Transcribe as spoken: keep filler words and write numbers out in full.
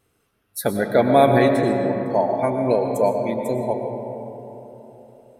尋日咁啱喺屯門塘亨路撞見中學